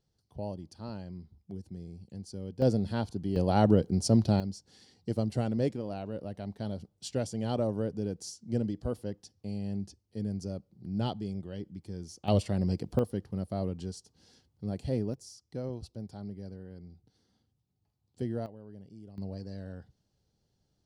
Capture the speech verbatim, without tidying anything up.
quality time with me. And so it doesn't have to be elaborate. And sometimes if I'm trying to make it elaborate, like I'm kind of stressing out over it, that it's going to be perfect, and it ends up not being great because I was trying to make it perfect, when if I would have just been like, hey, let's go spend time together and figure out where we're going to eat on the way there.